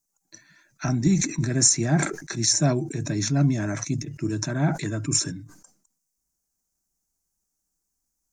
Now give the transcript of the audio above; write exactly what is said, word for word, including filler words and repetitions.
Handik greziar, kristau eta islamiar arkitekturetara hedatu zen.